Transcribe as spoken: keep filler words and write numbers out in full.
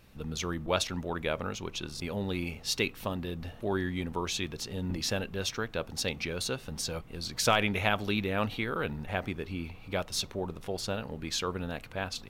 The Missouri Western Board of Governors, which is the only state-funded four-year university that's in the Senate District up in Saint Joseph. And so it was exciting to have Lee down here, and happy that he, he got the support of the full Senate and will be serving in that capacity.